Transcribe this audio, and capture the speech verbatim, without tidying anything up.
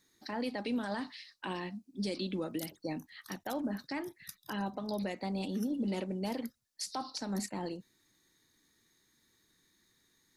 kali, tapi malah uh, jadi dua belas jam. Atau bahkan uh, pengobatannya ini benar-benar stop sama sekali.